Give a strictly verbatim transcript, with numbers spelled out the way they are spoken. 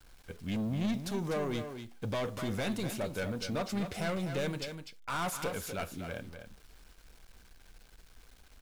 But we need to worry about preventing flood damage, not repairing damage after a flood event.